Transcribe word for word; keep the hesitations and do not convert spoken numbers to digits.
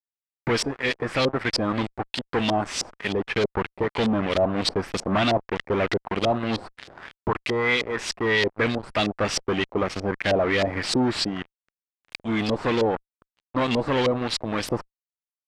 Pues he, he estado reflexionando un poquito más el hecho de por qué conmemoramos esta semana, por qué la recordamos, por qué es que vemos tantas películas acerca de la vida de Jesús y, y no solo no, no solo vemos como estas